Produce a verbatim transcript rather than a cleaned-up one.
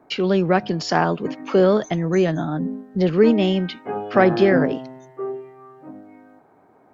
eventually reconciled with Pwyll and Rhiannon and is renamed Pryderi.